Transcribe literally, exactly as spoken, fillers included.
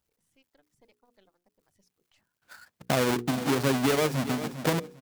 Sí, creo que sería como que la banda que más escucho. A ver, y, y o sea, llevas, llevas